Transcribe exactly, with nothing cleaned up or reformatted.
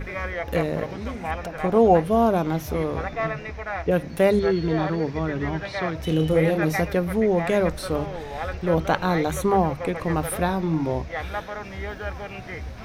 Eh, på råvarorna så jag väljer mina råvaror med omsorg till att börja med, så att jag vågar också låta alla smaker komma fram och